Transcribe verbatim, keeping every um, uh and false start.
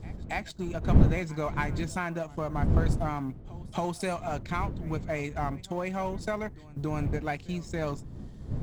Actually, a couple of days ago, I just signed up for my first um wholesale account with a um toy wholesaler doing that. Like he sells